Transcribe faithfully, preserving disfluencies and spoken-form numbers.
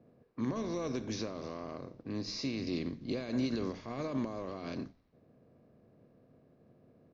Meṛṛa deg uzaɣaṛ n Sidim, yeɛni lebḥer amerɣan.